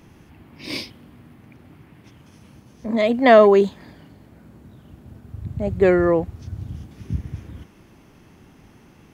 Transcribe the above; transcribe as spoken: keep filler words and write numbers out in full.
Hey, Noe. Hey, girl.